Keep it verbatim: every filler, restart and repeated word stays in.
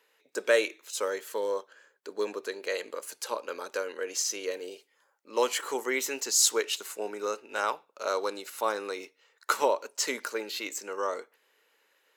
debate, sorry, for the Wimbledon game, but for Tottenham, I don't really see any logical reason to switch the formula now, uh, when you finally got two clean sheets in a row.